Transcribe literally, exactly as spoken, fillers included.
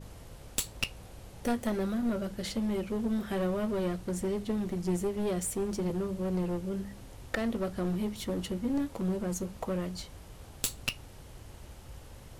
Taata na maama bakashemererwa obu muhara waabo yakozire gye omu bigyezi ebi yasingire n'obubonero buna kandi bakamuha ebicoco bina kumwebaza okukora gye.